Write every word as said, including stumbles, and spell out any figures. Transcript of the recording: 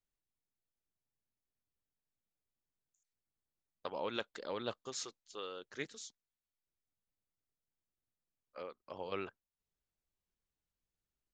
طب اقول لك اقول لك قصه آه، كريتوس. أه، هقول لك.